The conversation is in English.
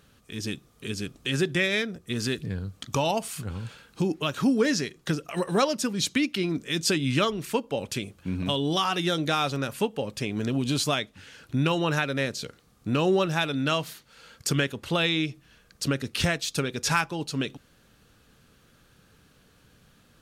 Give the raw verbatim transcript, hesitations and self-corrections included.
Is it is it is it Dan? Is it yeah. Goff? No. Who like who is it? Because r- relatively speaking, it's a young football team. Mm-hmm. A lot of young guys on that football team, and it was just like no one had an answer. No one had enough to make a play, to make a catch, to make a tackle, to make.